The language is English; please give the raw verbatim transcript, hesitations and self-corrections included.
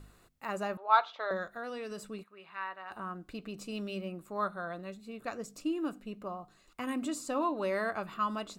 as I've watched her earlier this week, we had a um, P P T meeting for her, and there's, you've got this team of people, and I'm just so aware of how much